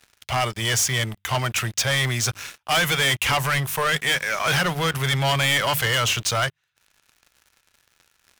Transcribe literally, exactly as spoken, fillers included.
part of the S E N commentary team. He's over there covering for it. I had a word with him on air, off air, I should say.